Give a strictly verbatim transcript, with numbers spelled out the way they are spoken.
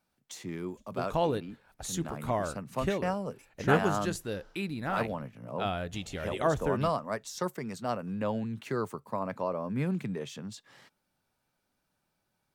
to about we'll call it a supercar functionality. And sure. that was just the eighty-nine I wanted to know uh, G T R, the R thirty. Going on, right? Surfing is not a known cure for chronic autoimmune conditions.